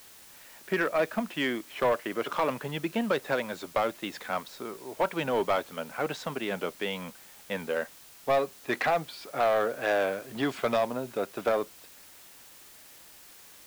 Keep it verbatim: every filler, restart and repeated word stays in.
Peter, I'll come to you shortly, but Colm, can you begin by telling us about these camps? Uh, what do we know about them, and how does somebody end up being in there? Well, the camps are uh, a new phenomenon that developed